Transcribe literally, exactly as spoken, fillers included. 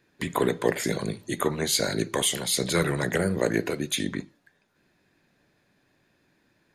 In piccole porzioni, i commensali possono assaggiare una gran varietà di cibi.